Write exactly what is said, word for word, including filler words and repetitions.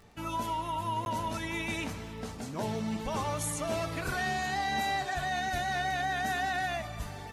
Lui non posso credere